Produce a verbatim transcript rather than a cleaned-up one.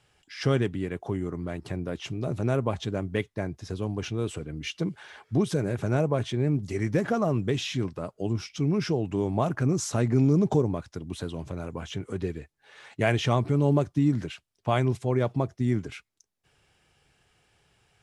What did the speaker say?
şöyle bir yere koyuyorum ben kendi açımdan. Fenerbahçe'den beklenti, sezon başında da söylemiştim. Bu sene Fenerbahçe'nin geride kalan beş yılda oluşturmuş olduğu markanın saygınlığını korumaktır bu sezon Fenerbahçe'nin ödevi. Yani şampiyon olmak değildir. Final Four yapmak değildir.